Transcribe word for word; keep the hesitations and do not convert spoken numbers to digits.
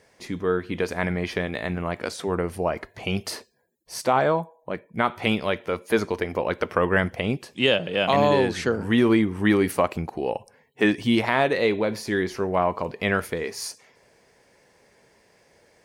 YouTuber. He does animation and in like a sort of like paint style, like not paint like the physical thing, but like the program Paint. Yeah, yeah. And oh, it is sure. really, really fucking cool. His, he had a web series for a while called Interface.